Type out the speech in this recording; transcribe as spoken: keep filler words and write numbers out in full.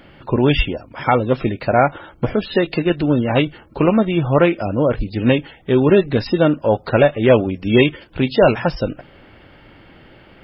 Croatia maxaa laga fili karaa muxuuse kaga duwan yahay kulamadii horey aan u arki jirnay ee wareegga sidan oo kale ayaa weydiiyay Rijaal Xasan